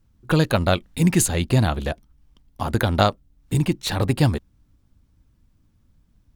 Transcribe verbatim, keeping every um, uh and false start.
മക്കളെ കണ്ടാൽ എനിക്ക് സഹിക്കാനാവില്ല. അത് കണ്ടാ എനിക്ക് ഛർദ്ദിക്കാൻ വരും.